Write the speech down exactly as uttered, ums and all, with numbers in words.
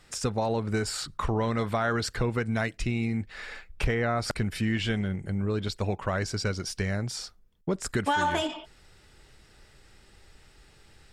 of all of this coronavirus, COVID nineteen chaos, confusion, and, and really just the whole crisis as it stands? What's good well, for you? Thank-